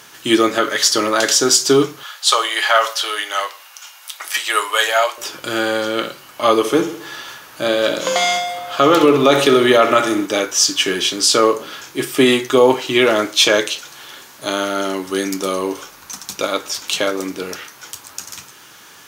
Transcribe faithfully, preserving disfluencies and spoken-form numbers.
you don't have external access to, so you have to, you know, figure a way out uh, out of it. Uh, however, luckily we are not in that situation. So if we go here and check uh, window that calendar,